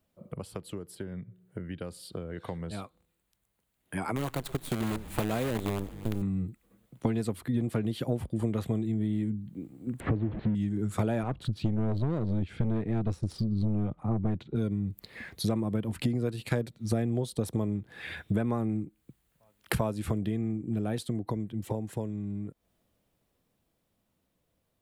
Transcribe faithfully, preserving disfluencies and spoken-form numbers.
was dazu erzählen, wie das äh, gekommen ist. Ja. ja, einmal noch ganz kurz zu dem Verleih. Also ähm, wollen jetzt auf jeden Fall nicht aufrufen, dass man irgendwie versucht, die Verleiher abzuziehen oder so. Also ich finde eher, dass es so eine Arbeit, ähm, Zusammenarbeit auf Gegenseitigkeit sein muss, dass man, wenn man quasi von denen eine Leistung bekommt in Form von